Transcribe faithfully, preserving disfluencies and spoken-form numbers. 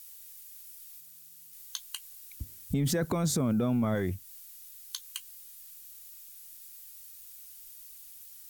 Him second son don marry.